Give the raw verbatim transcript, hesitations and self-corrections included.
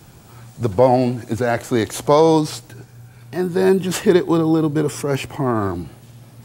the bone is actually exposed, and then just hit it with a little bit of fresh perm.